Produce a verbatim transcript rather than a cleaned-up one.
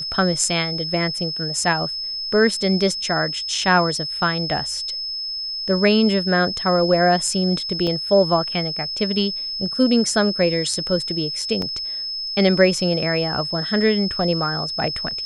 pumice sand advancing from the south, burst and discharged showers of fine dust. The range of Mount Tarawera seemed to be in full volcanic activity, including some craters supposed to be extinct, and embracing an area of one hundred twenty miles by twenty.